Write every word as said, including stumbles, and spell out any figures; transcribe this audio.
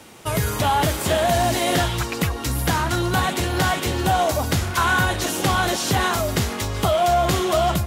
Gotta turn it up, cause I don't like it, like it low. I just wanna shout, oh, oh.